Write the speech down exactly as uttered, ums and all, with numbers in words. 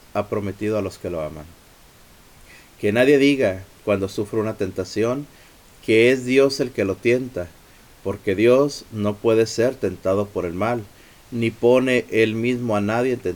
ha prometido a los que lo aman. Que nadie diga cuando sufre una tentación que es Dios el que lo tienta, porque Dios no puede ser tentado por el mal, ni pone él mismo a nadie